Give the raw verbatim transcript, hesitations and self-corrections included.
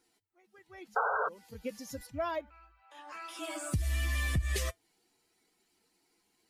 Wait, wait, wait! Don't forget to subscribe! I can't